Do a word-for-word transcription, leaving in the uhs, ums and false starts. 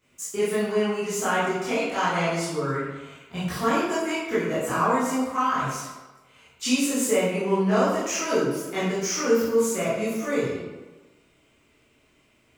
If and when we decide to take God at His word and claim the victory that's ours in Christ. Jesus said, "You will know the truth, and the truth will set you free."